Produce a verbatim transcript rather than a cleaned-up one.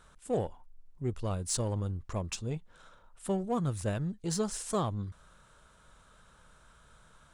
"Four," replied Solomon promptly, "for one of them is a thumb."